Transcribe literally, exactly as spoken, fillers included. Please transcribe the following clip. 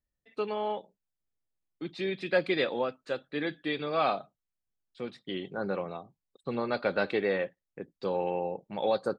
トの内々だけで終わっちゃってるっていうのが、正直、なんだろうな。その中だけで、えっと、まあ、終わっちゃっ